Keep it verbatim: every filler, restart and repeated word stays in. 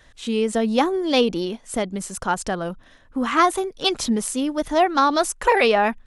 "She is a young lady," said Missus Costello, "who has an intimacy with her mamma's courier."